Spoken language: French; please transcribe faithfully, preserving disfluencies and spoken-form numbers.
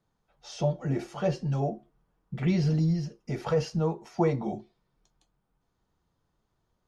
sont les Fresno Grizzlies et Fresno Fuego.